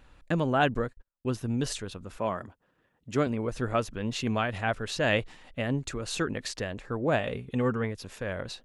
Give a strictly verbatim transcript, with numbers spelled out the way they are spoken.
Emma Ladbruk was the mistress of the farm. Jointly with her husband, she might have her say, and to a certain extent her way, in ordering its affairs.